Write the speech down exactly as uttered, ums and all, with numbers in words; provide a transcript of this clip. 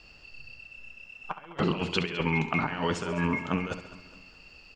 I always love to be them, and hang out with them, and